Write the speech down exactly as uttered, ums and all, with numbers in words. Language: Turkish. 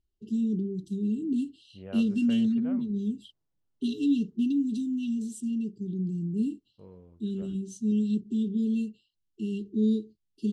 Bakıyordu muhtemelen de. Yazı Evde seninkiler meyvelerim mi? de var. E, evet, benim hocamın yazı senin ekolündendi. Oo, güzel. Ondan sonra hatta böyle e, o